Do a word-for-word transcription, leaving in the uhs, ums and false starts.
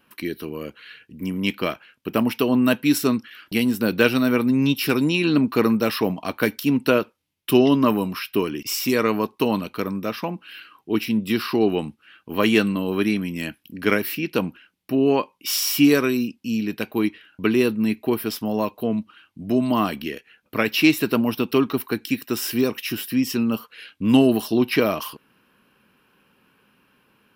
этого дневника, потому что он написан, я не знаю, даже, наверное, не чернильным карандашом, а каким-то тоновым, что ли, серого тона карандашом, очень дешевым военного времени графитом, по серой или такой бледной кофе с молоком бумаге. Прочесть это можно только в каких-то сверхчувствительных новых лучах.